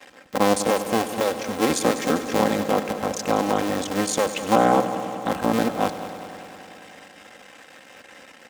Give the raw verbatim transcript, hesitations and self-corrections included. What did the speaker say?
We're also a full-fledged researcher, joining Doctor Pascal Magnet's research lab at Hermann